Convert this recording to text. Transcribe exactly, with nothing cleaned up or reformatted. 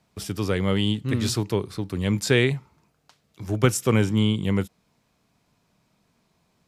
Prostě to zajímavý, hmm. takže jsou to, jsou to Němci, vůbec to nezní Němec.